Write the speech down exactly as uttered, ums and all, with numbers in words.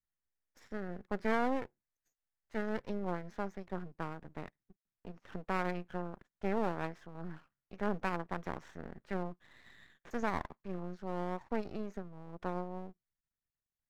是，我觉得就是英文算是一个很大的背，很大的一个给我来说一个很大的绊脚石。就至少比如说会议什么都